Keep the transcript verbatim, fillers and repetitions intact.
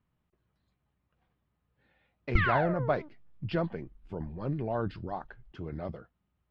A guy on a bike jumping from one large rock to another.